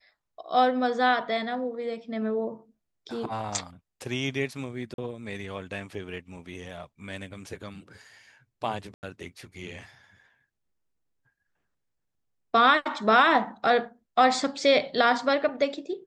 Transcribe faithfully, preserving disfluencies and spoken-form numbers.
और मजा आता है ना मूवी देखने में वो, कि हाँ, थ्री इडियट्स मूवी तो मेरी ऑल टाइम फेवरेट मूवी है। आप मैंने कम से कम पांच बार देख चुकी है। पांच बार? और और सबसे लास्ट बार कब देखी थी?